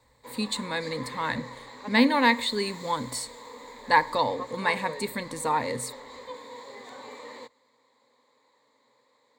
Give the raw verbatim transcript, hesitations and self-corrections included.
future moment in time may not actually want that goal or may have different desires.